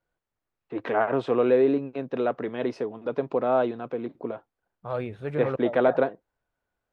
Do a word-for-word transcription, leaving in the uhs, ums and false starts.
Sí, claro, Solo Leveling entre la primera y segunda temporada hay una película Ay, eso yo que no lo explica la, sabía. tra-